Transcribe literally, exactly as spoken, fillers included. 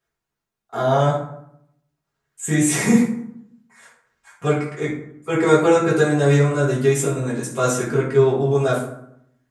Ah, sí, sí. Porque, eh, porque me acuerdo que también había una de Jason en el espacio. Creo que hu- hubo una.